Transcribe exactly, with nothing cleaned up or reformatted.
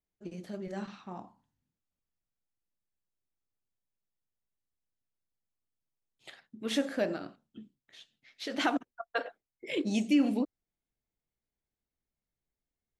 别特别的好。不是可能，是他们一定不。